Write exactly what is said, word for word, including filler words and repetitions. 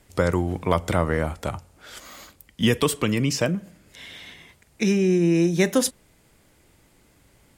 Peru La Traviata. Je to splněný sen? Je to